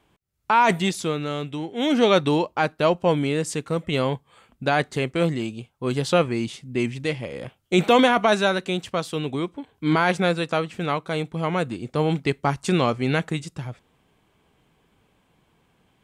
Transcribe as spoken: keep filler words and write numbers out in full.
adicionando um jogador até o Palmeiras ser campeão da Champions League. Hoje é sua vez, David De Gea. Então, minha rapaziada, que a gente passou no grupo, mas nas oitavas de final caímos pro Real Madrid. Então vamos ter parte nove, inacreditável.